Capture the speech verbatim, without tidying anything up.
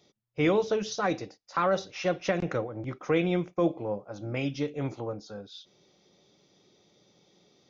He also cited Taras Shevchenko and Ukrainian folklore as major influences.